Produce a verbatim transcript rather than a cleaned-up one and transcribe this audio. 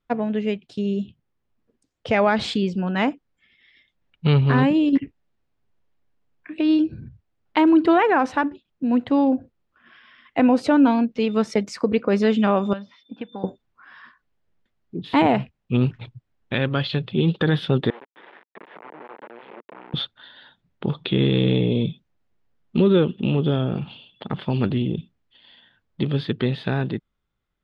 tá bom do jeito que, que é o achismo, né? Uhum. Aí, aí é muito legal, sabe? Muito emocionante você descobrir coisas novas. E, tipo, Sim. é, Sim. É bastante interessante, porque muda, muda a forma de, de você pensar,